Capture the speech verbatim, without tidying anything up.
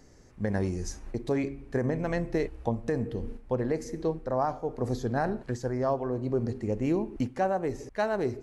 Benavides. Estoy tremendamente contento por el éxito, trabajo profesional desarrollado por los equipos investigativos y cada vez, cada vez